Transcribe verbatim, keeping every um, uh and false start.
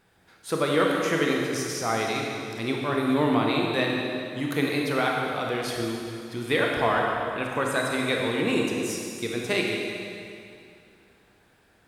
So by your contributing to society and you earning your money, then you can interact with others who do their part, and of course that's how you get all your needs. It's give and take.